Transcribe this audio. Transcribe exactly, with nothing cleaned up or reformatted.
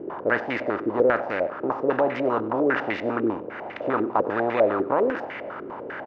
Российская Федерация освободила больше земли, чем отвоевали украинцы,